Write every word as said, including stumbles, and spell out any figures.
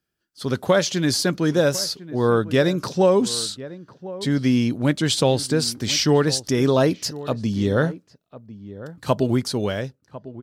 So the question is simply this. We're getting close to the winter solstice, the shortest daylight of the year, a couple weeks away.